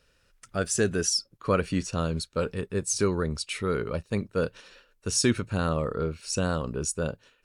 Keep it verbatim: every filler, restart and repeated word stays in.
I've said this quite a few times, but it, it still rings true. I think that the superpower of sound is that